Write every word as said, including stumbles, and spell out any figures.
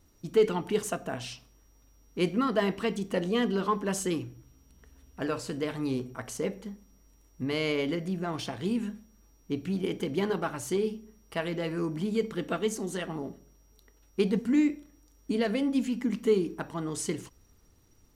il t'aide à remplir sa tâche et demande à un prêtre italien de le remplacer. Alors ce dernier accepte, mais le dimanche arrive et puis il était bien embarrassé car il avait oublié de préparer son sermon. Et de plus, il avait une difficulté à prononcer le français.